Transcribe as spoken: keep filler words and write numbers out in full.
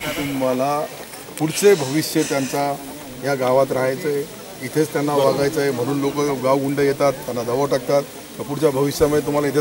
कुटुंबाला पुढचे भविष्य त्यांचा या गावात राहायचं आहे, इथेच त्यांना वागायचं आहे, म्हणून लोक गावगुंड येतात, त्यांना दबाव टाकतात. पुढच्या भविष्यामध्ये तुम्हाला इथे